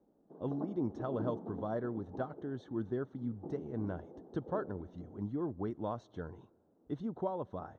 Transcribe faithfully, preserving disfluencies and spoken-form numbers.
A leading telehealth provider with doctors who are there for you day and night to partner with you in your weight loss journey. If you qualify,